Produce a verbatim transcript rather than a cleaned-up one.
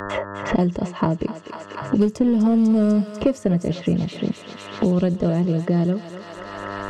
سألت أصحابي وقلت لهم كيف سنة عشرين عشرين، وردوا علي وقالوا